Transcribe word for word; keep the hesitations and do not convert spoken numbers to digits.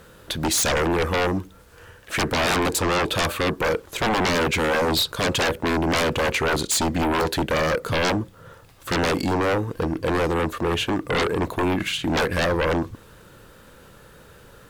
to be selling your home. If you're buying, it's a little tougher, but through my manager, Rose, contact me, Nehemiah dot Rose at c b realty dot com for my email and any other information or inquiries you might have on